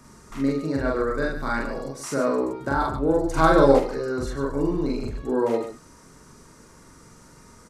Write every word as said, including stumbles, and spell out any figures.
making another event final. So that world title is her only world